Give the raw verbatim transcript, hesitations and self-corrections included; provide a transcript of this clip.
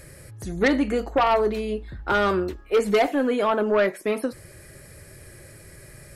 It's really good quality. Um, it's definitely on a more expensive